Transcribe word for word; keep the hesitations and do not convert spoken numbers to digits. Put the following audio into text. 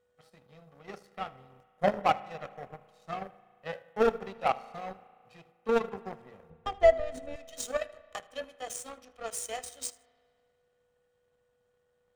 seguindo esse caminho. Combater a corrupção é obrigação de todo o governo. Até dois mil e dezoito, a tramitação de processos